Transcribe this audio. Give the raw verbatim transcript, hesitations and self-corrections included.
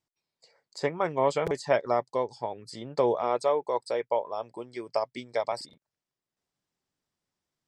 請問我想去赤鱲角航展道亞洲國際博覽館要搭邊架巴士